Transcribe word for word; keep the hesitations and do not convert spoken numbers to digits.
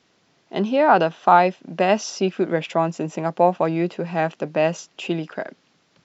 and here are the five best seafood restaurants in Singapore for you to have the best Chilli Crab